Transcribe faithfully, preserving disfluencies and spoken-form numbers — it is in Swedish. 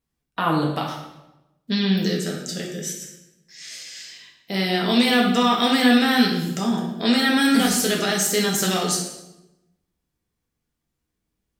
Alba. Mm, det är sant faktiskt. Eh, om era barn, om era män, barn, om era män röstade på S D i nästa val så...